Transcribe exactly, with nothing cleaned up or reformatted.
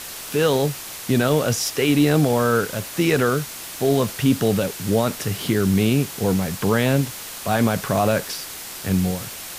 fill, you know, a stadium or a theater full of people that want to hear me or my brand, buy my products, and more.